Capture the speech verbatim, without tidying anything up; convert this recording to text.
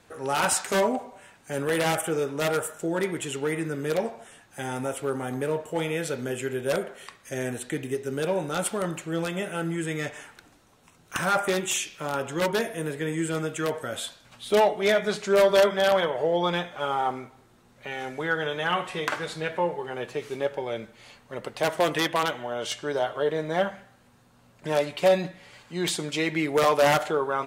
Lasco, and right after the letter forty, which is right in the middle, and that's where my middle point is. I've measured it out, and it's good to get the middle, and that's where I'm drilling it. I'm using a half inch uh, drill bit, and it's going to use on the drill press. So we have this drilled out now. We have a hole in it, um, and we are going to now take this nipple. We're going to take the nipple and we're going to put Teflon tape on it, and we're going to screw that right in there. Now you can use some J B Weld after around